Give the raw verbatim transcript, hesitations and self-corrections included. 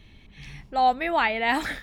รอไม่ไหวแล้ว